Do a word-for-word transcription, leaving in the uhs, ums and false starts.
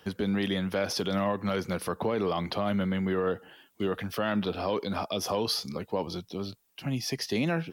has been really invested in organising it for quite a long time. I mean, we were we were confirmed at ho- in, as hosts, like what was it? Was it twenty sixteen or